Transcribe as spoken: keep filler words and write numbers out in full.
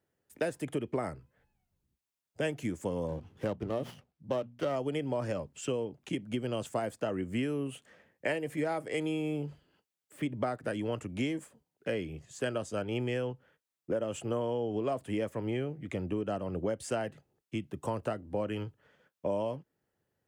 let's stick to the plan. Thank you for helping us, but uh, we need more help. So keep giving us five-star reviews. And if you have any feedback that you want to give, hey, send us an email. Let us know. We'd love to hear from you. You can do that on the website. Hit the contact button or